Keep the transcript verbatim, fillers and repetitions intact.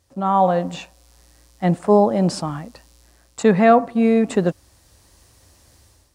knowledge, and full insight to help you to the